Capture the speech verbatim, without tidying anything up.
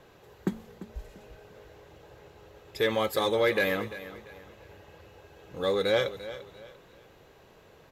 ten watts all the way down. Roll it up.